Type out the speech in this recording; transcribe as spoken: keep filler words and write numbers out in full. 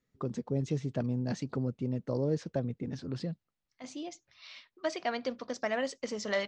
consecuencias y también así como tiene todo eso, también tiene solución. Así es. Básicamente, en pocas palabras, es eso, la